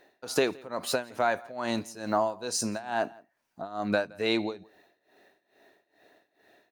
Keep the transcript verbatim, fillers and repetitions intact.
State put up seventy-five points and all this and that, um, that they would